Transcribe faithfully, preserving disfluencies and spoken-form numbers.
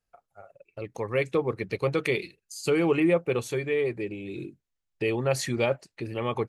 al correcto, porque te cuento que soy de Bolivia, pero soy de, del- de una ciudad que se llama